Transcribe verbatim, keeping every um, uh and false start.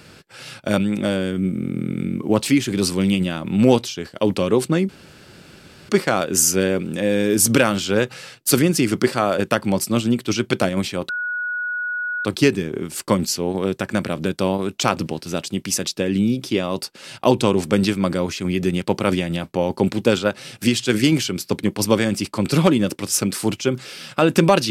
um, um, łatwiejszych do zwolnienia młodszych autorów, no i wypycha z, z branży. Co więcej, wypycha tak mocno, że niektórzy pytają się o to, to kiedy w końcu tak naprawdę to chatbot zacznie pisać te linijki, a od autorów będzie wymagało się jedynie poprawiania po komputerze w jeszcze większym stopniu, pozbawiając ich kontroli nad procesem twórczym, ale tym bardziej